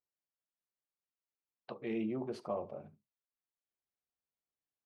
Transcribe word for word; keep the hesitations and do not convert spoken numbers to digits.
तो ए यू किसका होता है?